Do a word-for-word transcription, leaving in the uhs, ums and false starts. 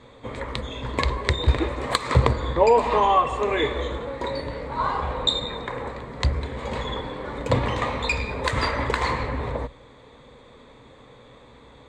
Toka Sri.